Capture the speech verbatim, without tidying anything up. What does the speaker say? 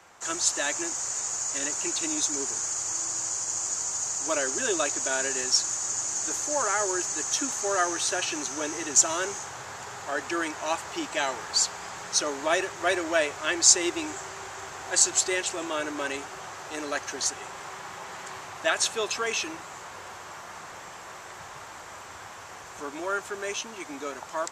becomes stagnant and it continues moving. What I really like about it is the four hours, the two four-hour sessions when it is on are during off-peak hours. So right, right away, I'm saving a substantial amount of money in electricity. That's filtration. For more information, you can go to Par